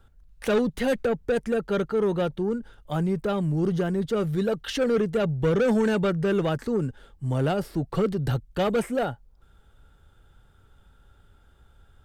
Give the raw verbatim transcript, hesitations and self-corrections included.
चौथ्या टप्प्यातल्या कर्करोगातून अनिता मूरजानीच्या विलक्षणरित्या बरं होण्याबद्दल वाचून मला सुखद धक्का बसला.